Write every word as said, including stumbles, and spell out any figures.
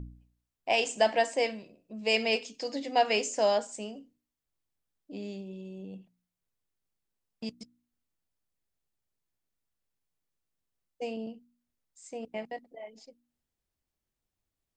É isso, dá pra você ver meio que tudo de uma vez só, assim. E. Sim, sim, é verdade.